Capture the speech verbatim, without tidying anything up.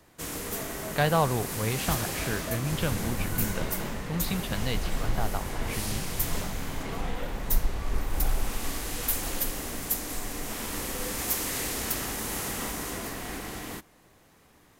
该道路为上海市人民政府指定的中心城内景观大道之一。